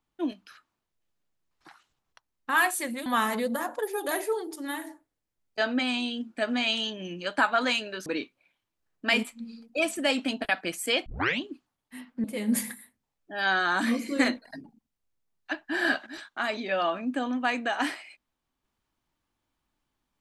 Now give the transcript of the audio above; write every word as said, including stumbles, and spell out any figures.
junto. Ah, você viu Mario? Dá pra jogar junto, né? Também, também. Eu tava lendo sobre. Mas Hum, esse daí tem pra P C? Entendo. Ah, No Switch. aí, ó. Então não vai dar.